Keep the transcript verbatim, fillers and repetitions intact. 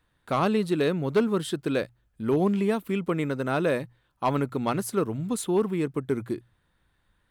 காலேஜ்ல முதல் வருஷத்துல லோன்லியா ஃபீல் பண்ணினதுனால அவனுக்கு மனசுல ரொம்ப சோர்வு ஏற்பட்டிருக்கு.